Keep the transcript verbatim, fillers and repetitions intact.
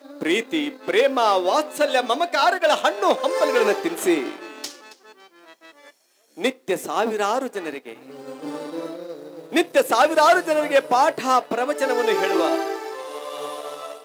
ಪ್ರೀತಿ, ಪ್ರೇಮ, ವಾತ್ಸಲ್ಯ, ಮಮಕಾರಗಳ ಹಣ್ಣು ಹಂಪಲುಗಳನ್ನು ತಿನ್ನಿಸಿ ನಿತ್ಯ ಸಾವಿರಾರು ಜನರಿಗೆ ನಿತ್ಯ ಸಾವಿರಾರು ಜನರಿಗೆ ಪಾಠ ಪ್ರವಚನವನ್ನು ಹೇಳುವ